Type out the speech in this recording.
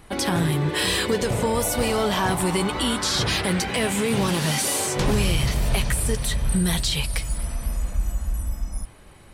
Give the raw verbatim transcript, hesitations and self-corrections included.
Time, with the force we all have within each and every one of us, with Exit Magic.